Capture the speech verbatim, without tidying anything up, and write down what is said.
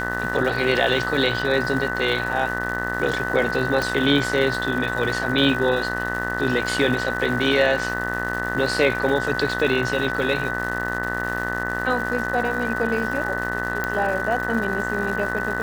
y por lo general el colegio es donde te deja los recuerdos más felices, tus mejores amigos, tus lecciones aprendidas. No sé, ¿cómo fue tu experiencia en el colegio? No, pues para mí el colegio, pues, la verdad también estoy muy de acuerdo